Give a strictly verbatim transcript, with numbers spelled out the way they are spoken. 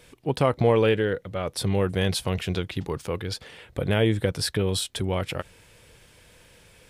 We'll talk more later about some more advanced functions of keyboard focus, but now you've got the skills to watch our